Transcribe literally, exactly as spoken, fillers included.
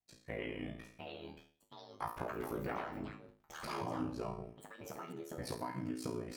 a, a I've totally forgotten time zone. And so if I can get so if I can get so they